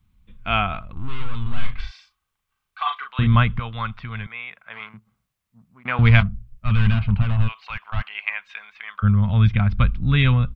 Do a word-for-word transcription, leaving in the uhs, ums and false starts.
uh, Leo and Lex comfortably might go one two in a meet. I mean, we know we have other national title hopes like Rocky Hansen, Simeon Burnwell, all these guys, but Leo